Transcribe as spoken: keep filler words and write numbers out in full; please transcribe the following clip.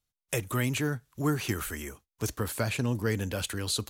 At Grainger, we're here for you with professional-grade industrial supplies.